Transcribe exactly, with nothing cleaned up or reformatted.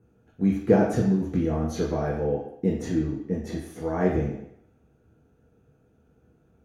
We've got to move beyond survival into into thriving.